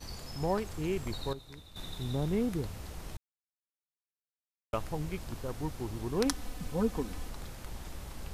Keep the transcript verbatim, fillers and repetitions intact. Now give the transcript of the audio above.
মই এই বিষয়টো ইমানেই বেয়া প্ৰাসংগিক কিতাপবোৰ পঢ়িবলৈ ভয় কৰোঁ।